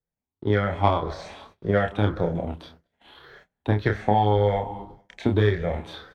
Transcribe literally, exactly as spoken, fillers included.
your house, your temple, Lord. Thank you for today, Lord.